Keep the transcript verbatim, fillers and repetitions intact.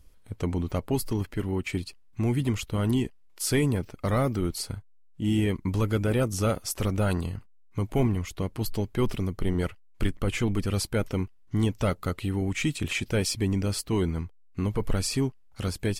это будут апостолы в первую очередь, мы увидим, что они ценят, радуются и благодарят за страдания. Мы помним, что апостол Петр, например, предпочел быть распятым не так, как его учитель, считая себя недостойным, но попросил распять